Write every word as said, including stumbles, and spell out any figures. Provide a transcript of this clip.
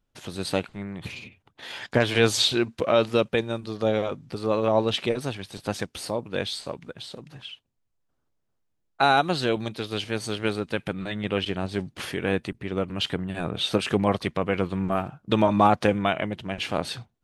fazer cycling. Que às vezes, ah, dependendo da, das aulas que és, às vezes tens de estar sempre sobe, desce, sobe, desce, sobe, desce. Ah, mas eu muitas das vezes, às vezes até para nem ir ao ginásio, eu prefiro é tipo ir dar umas caminhadas. Sabes que eu moro tipo à beira de uma, de uma mata, é, ma- é muito mais fácil.